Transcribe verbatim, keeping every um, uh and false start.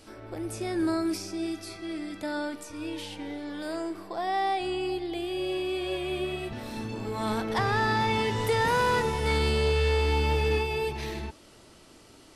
魂牵梦系去到几世轮回里，我爱